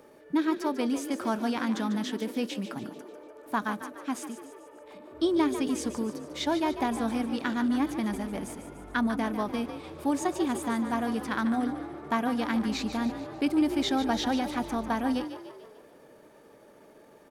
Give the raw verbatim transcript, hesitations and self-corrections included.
نه حتی به لیست کارهای انجام نشده فکر می‌کنید. فقط هستید. این لحظه ای سکوت شاید در ظاهر بی اهمیت به نظر برسه، اما در واقع فرصتی هستند برای تأمل، برای اندیشیدن بدون فشار و شاید حتی برای